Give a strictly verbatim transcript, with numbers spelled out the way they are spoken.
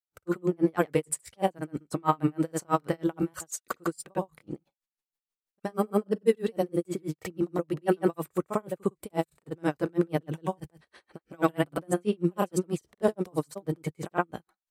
kungen i arbetskläderna som använde sig av det lammas kustbevakning. Men han hade burit den i tio timmar och benen var fortfarande fuktiga efter ett möte med Medelhavet när de räddade en simmare som missbedömde avståndet till stranden.